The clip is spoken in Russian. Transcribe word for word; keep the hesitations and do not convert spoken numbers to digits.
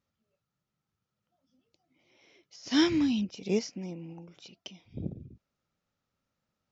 самые интересные мультики